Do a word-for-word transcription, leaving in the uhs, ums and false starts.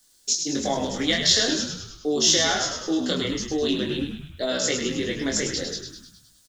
in the form of reaction or share or comment or even uh, sending direct messages.